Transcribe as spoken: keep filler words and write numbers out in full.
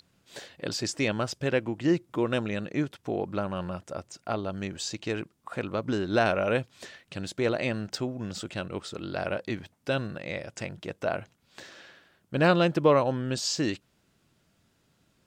El Sistemas pedagogik går nämligen ut på bland annat att alla musiker själva blir lärare. Kan du spela en ton så kan du också lära ut den, är tänket där. Men det handlar inte bara om musik.